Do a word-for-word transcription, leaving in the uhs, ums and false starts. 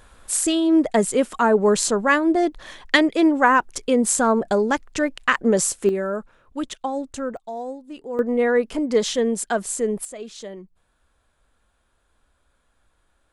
It seemed as if I were surrounded and enwrapped in some electric atmosphere which altered all the ordinary conditions of sensation.